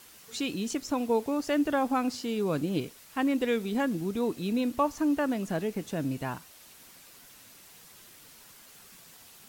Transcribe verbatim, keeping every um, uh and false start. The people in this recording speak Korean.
구시 이십 선거구 샌드라 황 시의원이 한인들을 위한 무료 이민법 상담 행사를 개최합니다.